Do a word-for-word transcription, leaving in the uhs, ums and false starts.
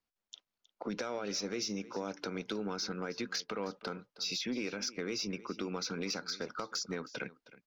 Kui tavalise vesinikuaatomi tuumas on vaid üks prooton, siis üliraske vesiniku tuumas on lisaks veel kaks neutronit.